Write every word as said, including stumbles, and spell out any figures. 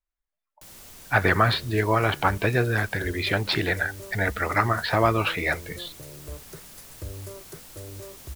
Además llegó a las pantallas de la televisión chilena, en el programa Sábados Gigantes.